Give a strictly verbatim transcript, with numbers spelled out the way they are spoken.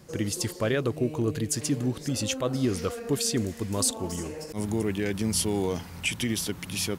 Привести в порядок около тридцати двух тысяч подъездов по всему Подмосковью. В городе Одинцово четыреста пятьдесят